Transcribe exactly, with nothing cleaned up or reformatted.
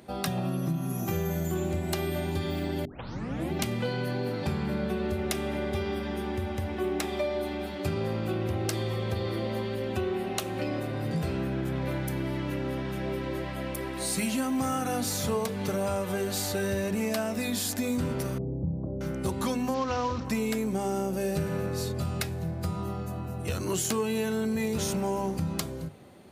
Si llamaras otra vez sería distinto, no como la última vez. Ya no soy el mismo,